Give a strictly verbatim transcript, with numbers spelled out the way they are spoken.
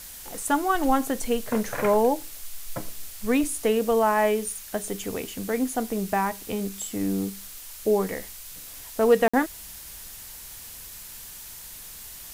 Someone wants to take control, restabilize a situation, bring something back into order. But with the Hermit,